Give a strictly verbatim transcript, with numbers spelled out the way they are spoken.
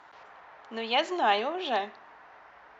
ну я знаю уже